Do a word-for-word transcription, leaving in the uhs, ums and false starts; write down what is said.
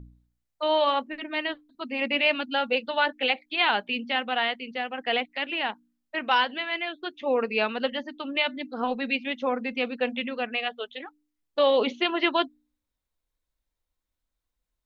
तो अ, फिर मैंने उसको धीरे धीरे मतलब एक दो बार कलेक्ट किया, तीन चार बार आया, तीन चार बार कलेक्ट कर लिया। फिर बाद में मैंने उसको छोड़ दिया, मतलब जैसे तुमने अपनी हॉबी बीच में छोड़ दी थी, अभी कंटिन्यू करने का सोच रहे हो, तो इससे मुझे बहुत।